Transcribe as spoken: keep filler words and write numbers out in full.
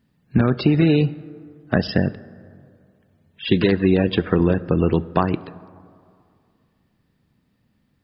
"No T V," I said. She gave the edge of her lip a little bite.